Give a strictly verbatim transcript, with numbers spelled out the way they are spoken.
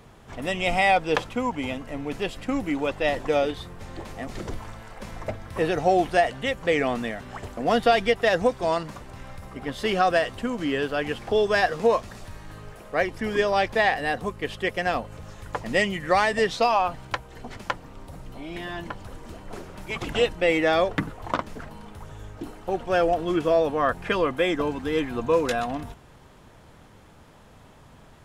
And then you have this tubing, and, and with this tubing, what that does and, is it holds that dip bait on there. And once I get that hook on, you can see how that tubing is. I just pull that hook right through there like that, and that hook is sticking out. And then you dry this off and get your dip bait out. Hopefully I won't lose all of our killer bait over the edge of the boat, Alan.